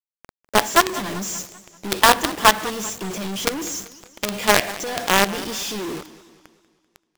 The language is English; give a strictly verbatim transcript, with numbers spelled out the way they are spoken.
But sometimes, the other party's intentions and character are the issue.